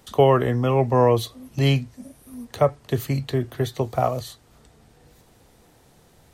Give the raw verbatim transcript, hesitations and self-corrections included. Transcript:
scored in Middlesbrough's League Cup defeat to Crystal Palace.